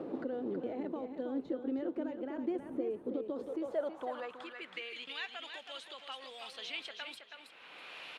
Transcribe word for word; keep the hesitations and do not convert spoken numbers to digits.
crânio. É revoltante. Eu primeiro quero agradecer o doutor Cícero Túlio, a equipe dele. Não é para o compositor Paulo Onça, gente, é para um...